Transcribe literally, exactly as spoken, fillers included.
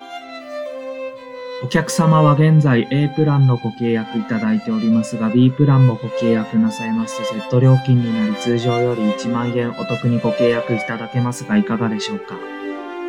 お客様は現在 A プランのご契約いただいておりますが、B プランもご契約なさいますとセット料金になり通常よりいちまんえんお得にご契約いただけますがいかがでしょうか。